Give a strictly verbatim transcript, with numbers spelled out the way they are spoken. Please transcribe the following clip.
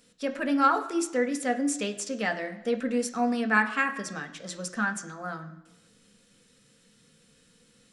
Yet putting all of these thirty-seven states together, they produce only about half as much as Wisconsin alone.